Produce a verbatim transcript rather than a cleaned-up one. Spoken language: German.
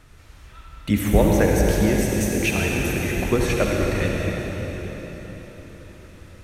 Die Form seines Kiels ist entscheidend für die Kursstabilität.